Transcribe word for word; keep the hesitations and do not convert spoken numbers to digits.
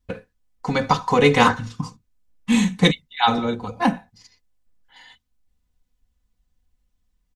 come pacco regalo per inviarlo al co- eh,